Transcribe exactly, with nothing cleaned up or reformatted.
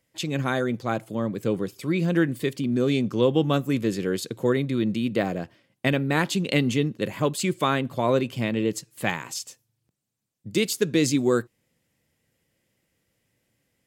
matching and hiring platform with over three hundred fifty million global monthly visitors, according to Indeed data, and a matching engine that helps you find quality candidates fast. Ditch the busy work